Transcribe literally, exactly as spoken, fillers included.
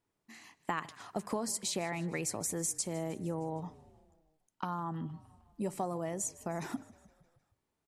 that. Of course, sharing resources to your um, your followers for